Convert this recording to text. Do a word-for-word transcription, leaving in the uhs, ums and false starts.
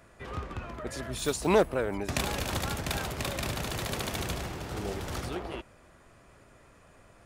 Это все остальное правильно сделать.